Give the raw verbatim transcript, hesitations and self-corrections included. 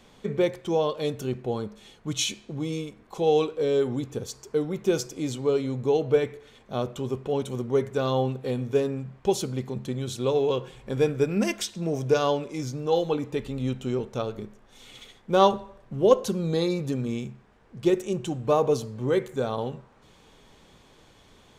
Back to our entry point, which we call a retest. A retest is where you go back uh, to the point of the breakdown and then possibly continues lower, and then the next move down is normally taking you to your target. Now, what made me get into Baba's breakdown